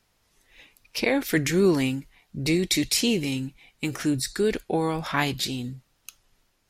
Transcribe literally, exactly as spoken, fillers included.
Care for drooling due to teething includes good oral hygiene.